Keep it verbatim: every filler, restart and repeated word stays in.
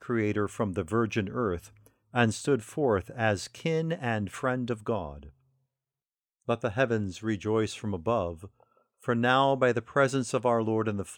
Creator from the virgin earth, and stood forth as kin and friend of God. Let the heavens rejoice from above, for now by the presence of our Lord in the